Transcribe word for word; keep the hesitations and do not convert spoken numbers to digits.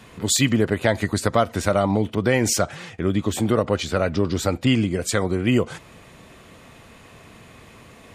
possibile, perché anche questa parte sarà molto densa, e lo dico sin d'ora, poi ci sarà Giorgio Santilli, Graziano Del Rio.